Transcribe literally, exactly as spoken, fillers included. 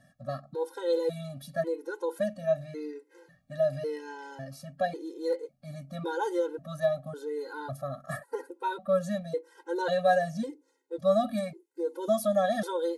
Enfin, mon frère, il a eu une petite anecdote, en fait, il avait, il avait, euh, je sais pas, il, il, il était malade, il avait posé un congé, un, enfin, pas un congé, mais un arrêt maladie, et pendant, que, pendant son arrêt, genre, il,